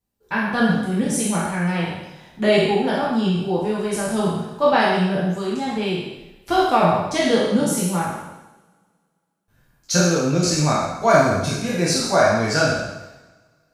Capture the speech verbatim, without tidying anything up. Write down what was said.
an tâm với nước sinh hoạt hàng ngày. Đây cũng là góc nhìn của vê o vê Giao thông có bài bình luận với nhan đề phớt cỏ chất lượng nước sinh hoạt. Chất lượng nước sinh hoạt có ảnh hưởng trực tiếp đến sức khỏe người dân.